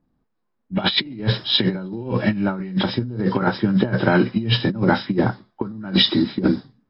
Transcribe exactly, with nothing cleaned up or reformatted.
Basillas se graduó en la orientación de decoración teatral y escenografía con una distinción.